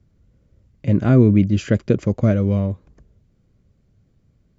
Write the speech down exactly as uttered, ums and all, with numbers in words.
and I will be distracted for quite a while.